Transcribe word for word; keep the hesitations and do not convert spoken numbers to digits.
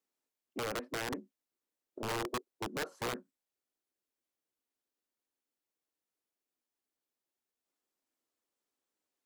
عرفنا يعني وبس يعني.